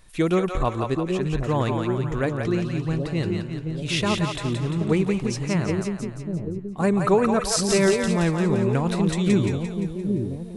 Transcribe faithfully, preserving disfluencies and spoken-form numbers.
Fyodor Pavlovich in the drawing room directly he went in. He shouted to him, waving his hand, "I'm going upstairs to my room, not into you."